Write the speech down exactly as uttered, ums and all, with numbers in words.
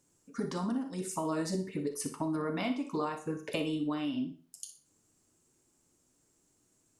predominantly follows and pivots upon the romantic life of Penny Wayne.